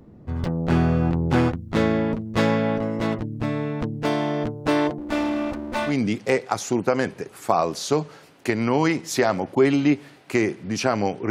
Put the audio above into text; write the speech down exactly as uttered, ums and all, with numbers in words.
Quindi è assolutamente falso che noi siamo quelli che, diciamo,